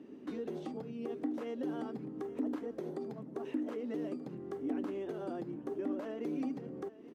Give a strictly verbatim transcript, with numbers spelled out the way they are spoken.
غير شوية بكلامي حتى تتوضح إلك، يعني أني لو أريدك